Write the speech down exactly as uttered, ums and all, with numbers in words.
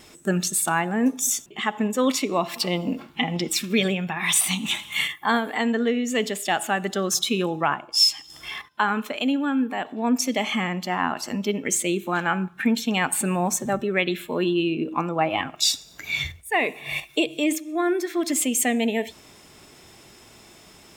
them to silence. It happens all too often, and it's really embarrassing. Um, and the loos are just outside the doors to your right. Um, for anyone that wanted a handout and didn't receive one, I'm printing out some more, so they'll be ready for you on the way out. So it is wonderful to see so many of you